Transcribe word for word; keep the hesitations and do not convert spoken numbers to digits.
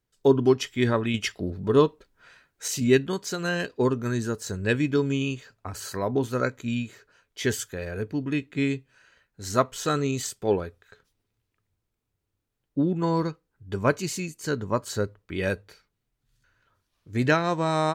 odbočky Havlíčkův Brod, Sjednocené organizace nevidomých a slabozrakých České republiky, zapsaný spolek. Únor dva tisíce dvacet pět. Vydává